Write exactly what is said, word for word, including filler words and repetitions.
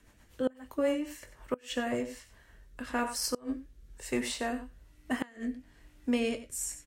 Lynacwydd, Rwsiaidd, Uchafswm, Ffiwsia, Mhen, Met,